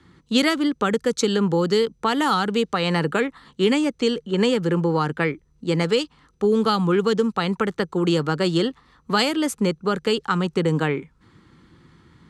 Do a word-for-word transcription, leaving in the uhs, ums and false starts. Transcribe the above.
இரவில் படுக்கச் செல்லும்போது பல ஆர்.வி. பயனர்கள் இணையத்தில் இணைய விரும்புவார்கள், எனவே பூங்கா முழுவதும் பயன்படுத்தக்கூடிய வகையில் வயர்லெஸ் நெட்வொர்க்கை அமைத்திடுங்கள்.